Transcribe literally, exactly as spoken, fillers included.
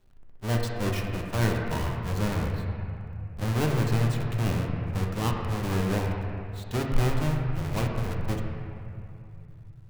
The next place should be fired upon was ours, and when his answer came, they dropped over a wall, stood panting, and wiped their bosom.